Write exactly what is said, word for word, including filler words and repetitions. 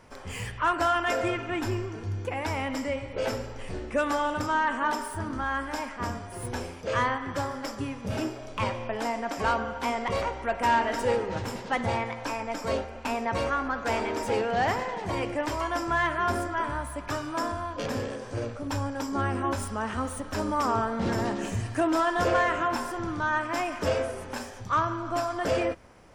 I'm gonna give you candy. Come on to my house, my house. I'm gonna give you apple and a plum and an apricot too, banana and a grape and a pomegranate too. Hey, come on to my house, my house, come on. Come on to my house, my house, come on. Come on to my house, my house. I'm gonna give